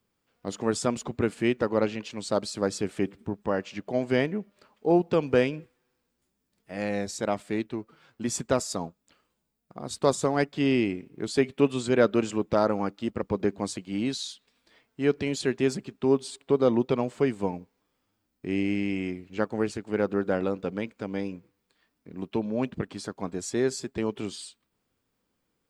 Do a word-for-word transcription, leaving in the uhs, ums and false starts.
Nós conversamos com o prefeito, agora a gente não sabe se vai ser feito por parte de convênio ou também é, será feito licitação. A situação é que eu sei que todos os vereadores lutaram aqui para poder conseguir isso, e eu tenho certeza que, todos, que toda a luta não foi vão. E já conversei com o vereador Darlan também, que também lutou muito para que isso acontecesse. Tem outros